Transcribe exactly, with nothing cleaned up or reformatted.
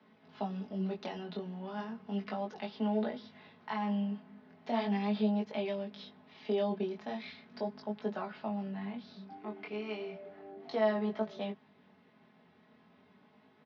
van onbekenden donoren, want ik had het echt nodig. En daarna ging het eigenlijk veel beter, tot op de dag van vandaag. Oké. Okay. Ik uh, weet dat jij